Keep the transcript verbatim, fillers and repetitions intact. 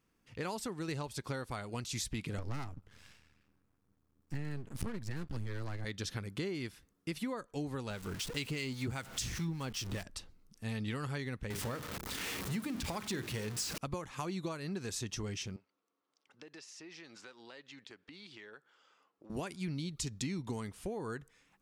It also really helps to clarify it once you speak it out loud. And for an example here, like I just kind of gave, if you are over leveraged, aka you have too much debt and you don't know how you're going to pay for it, you can talk to your kids about how you got into this situation, the decisions that led you to be here, what you need to do going forward,